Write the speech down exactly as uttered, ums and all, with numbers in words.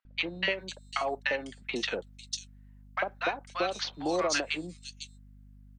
indent outent feature. But that works more on an in